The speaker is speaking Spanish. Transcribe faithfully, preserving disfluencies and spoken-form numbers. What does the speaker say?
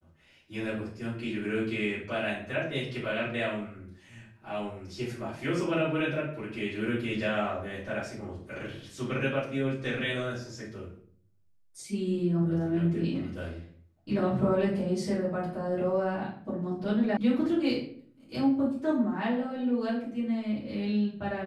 Y una cuestión que yo creo que para entrar tienes que pagarle a un, a un jefe mafioso para poder entrar, porque yo creo que ya debe estar así como súper súper repartido el terreno en ese sector. Sí, No, no, completamente. qué Y, brutal. y lo más probable es que ahí se reparta droga por montones. La- Yo encuentro que es un poquito malo el lugar que tiene él para